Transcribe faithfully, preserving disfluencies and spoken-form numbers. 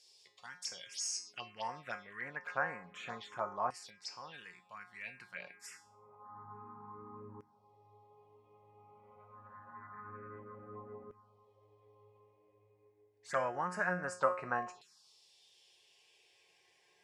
practice, and one that Marina claimed changed her life entirely by the end of it. So I want to end this documentary